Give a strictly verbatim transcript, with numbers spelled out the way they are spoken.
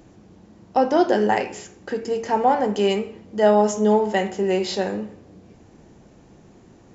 although the lights quickly come on again there was no ventilation